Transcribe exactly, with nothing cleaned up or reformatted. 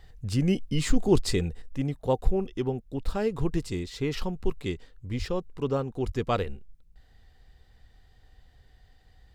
যিনি ইস্যু করছেন, তিনি কখন এবং কোথায় ঘটেছে সে সম্পর্কে বিশদ প্রদান করতে পারেন।